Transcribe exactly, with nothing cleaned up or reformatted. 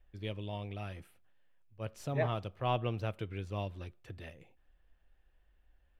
because we have a long life. But somehow yeah. the problems have to be resolved like today.